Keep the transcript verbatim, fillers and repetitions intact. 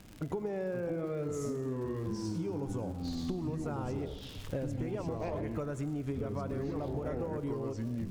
Come eh, io lo so, tu lo sai, eh, spieghiamo un po' che cosa significa fare un laboratorio